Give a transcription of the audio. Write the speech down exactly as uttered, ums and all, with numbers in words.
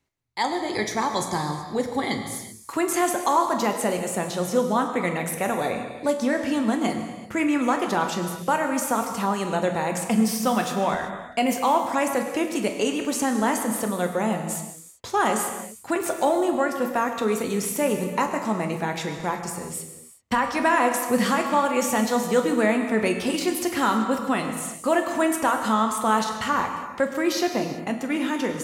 Elevate your travel style with Quince. Quince has all the jet-setting essentials you'll want for your next getaway, like European linen, premium luggage options, buttery soft Italian leather bags, and so much more. And is all priced at fifty to eighty percent less than similar brands. Plus, Quince only works with factories that use safe and ethical manufacturing practices. Pack your bags with high-quality essentials you'll be wearing for vacations to come with Quince. Go to quince dot com slash pack for free shipping and three hundred